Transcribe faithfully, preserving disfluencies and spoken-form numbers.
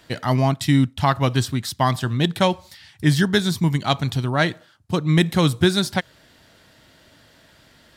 I want to talk about this week's sponsor, Midco. Is your business moving up and to the right? Put Midco's business tech